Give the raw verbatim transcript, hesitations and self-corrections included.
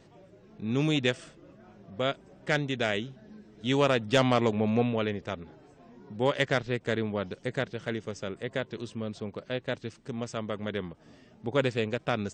nu muy def ba candidat yi yi war a jàmmarloog moom moom moo leen di tànn boo écarté Karim Wade écarté Khalifa Sall écarté Ousmane Sonko écarté Massamba ak Mademba bu ko defee nga tànn